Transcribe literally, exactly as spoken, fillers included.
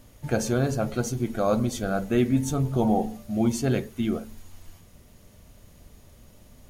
Otras publicaciones han clasificado admisión a Davidson como "muy selectiva".